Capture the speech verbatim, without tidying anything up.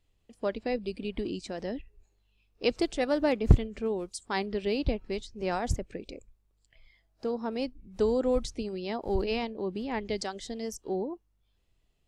forty-five degrees to each other. If they travel by different roads, find the rate at which they are separated. तो हमें दो roads दी हुई हैं O A and O B and the junction is O.